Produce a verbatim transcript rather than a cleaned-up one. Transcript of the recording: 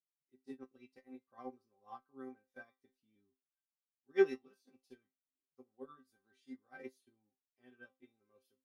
It didn't lead to any problems in the locker room. In fact, if you really listen to the words of Rashee Rice, who ended up being the most